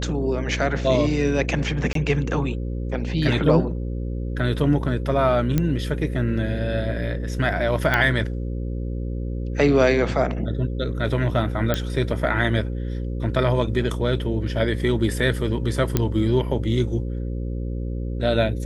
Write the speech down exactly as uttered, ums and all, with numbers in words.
ومش عارف اه ايه، ده كان الفيلم ده كان جامد قوي، كان فيه كانت حلو قوي. ام كانت امه كانت طالعه مين مش فاكر، كان آه، اسمها وفاء عامر. ايوه ايوه فعلا. كانت أم- كانت امه كانت عامله شخصيه وفاء عامر. كان طالع هو كبير اخواته ومش عارف ايه، وبيسافر وبيسافر وبيروح وبيجوا. لا لا